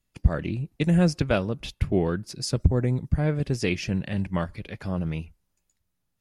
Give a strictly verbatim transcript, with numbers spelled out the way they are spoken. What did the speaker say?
Party, it has developed towards supporting privatization and market economy.